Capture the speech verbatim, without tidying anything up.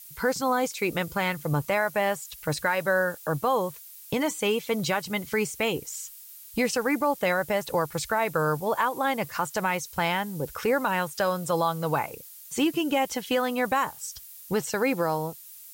Personalized treatment plan from a therapist, prescriber, or both in a safe and judgment-free space. Your Cerebral therapist or prescriber will outline a customized plan with clear milestones along the way, so you can get to feeling your best. With Cerebral,